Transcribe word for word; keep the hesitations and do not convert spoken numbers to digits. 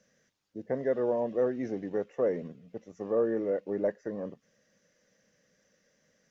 You can get around very easily by train, which is very relaxing and